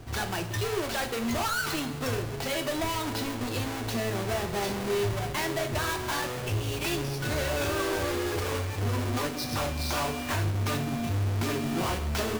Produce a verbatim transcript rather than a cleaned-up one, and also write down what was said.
Now my jewels are the naughty food. They belong to the Internal Revenue, and they got us eating stew. Too much salt, Southampton, with like the